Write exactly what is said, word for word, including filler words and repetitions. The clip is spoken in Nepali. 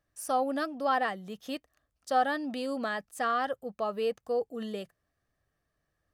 शौनकद्वारा लिखित चरनव्यूहमा चार उपवेदको उल्लेख